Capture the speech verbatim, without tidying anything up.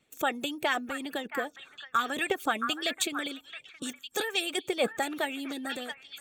funding ക്യാമ്പയിനുകൾക്ക് അവരുടെ funding ലക്ഷ്യങ്ങളിൽ ഇത്ര വേഗത്തിൽ എത്താൻ കഴിയുമെന്നത്